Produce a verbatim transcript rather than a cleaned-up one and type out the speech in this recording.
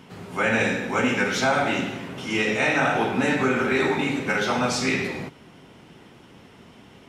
v eni, v eni državi, ki je ena od najbolj revnih držav na svetu.